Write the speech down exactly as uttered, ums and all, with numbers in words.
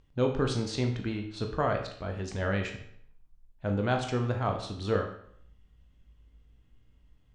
No person seemed to be surprised by his narration, and the master of the house observed,